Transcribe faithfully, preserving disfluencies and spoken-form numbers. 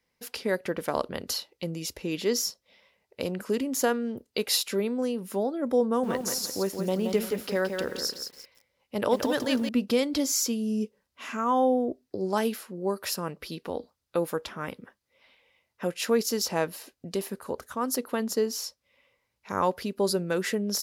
character development in these pages, including some extremely vulnerable moments, moments with, with many, many different, different characters. characters. And ultimately, and ultimately, we begin to see how life works on people over time. How choices have difficult consequences, how people's emotions